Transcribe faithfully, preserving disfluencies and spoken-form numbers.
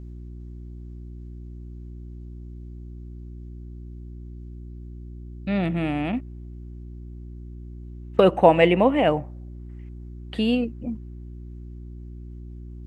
Uhum. Foi como ele morreu. Que